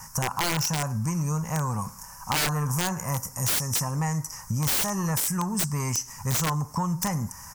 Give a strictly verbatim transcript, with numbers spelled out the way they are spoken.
ta' għaxar biljun euro. Għal il-gvern qed essenzjalment jissellef flus biex isom kuntent